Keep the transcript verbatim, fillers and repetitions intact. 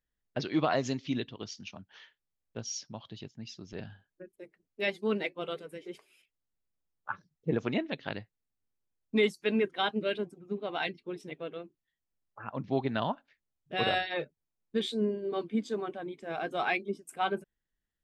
Also überall sind viele Touristen schon. Das mochte ich jetzt nicht so sehr. Witzig. Ja, ich wohne in Ecuador tatsächlich. Ach, telefonieren wir gerade? Nee, ich bin jetzt gerade in Deutschland zu Besuch, aber eigentlich wohne ich in Ecuador. Ah, und wo genau? Oder? Äh, zwischen Mompice und Montanita. Also eigentlich jetzt gerade